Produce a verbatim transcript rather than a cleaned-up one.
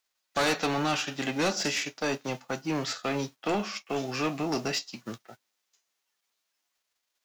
Поэтому наша делегация считает необходимым сохранить то, что уже было достигнуто.